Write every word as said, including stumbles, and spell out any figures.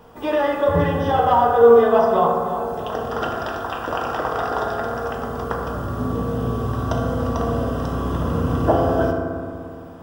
गिरही तो फिर इंशाअल्लाह करोगे मसला।